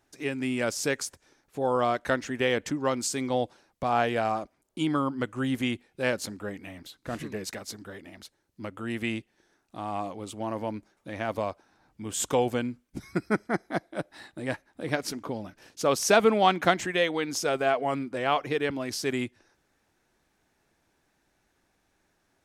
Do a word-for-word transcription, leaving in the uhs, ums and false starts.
in the uh, sixth for uh, Country Day, a two-run single by uh, Emer McGreevy. They had some great names. Country Day's got some great names. McGreevy uh, was one of them. They have a Muscovin. they got they got some cool names. So seven one, Country Day wins uh, that one. They out-hit Imlay City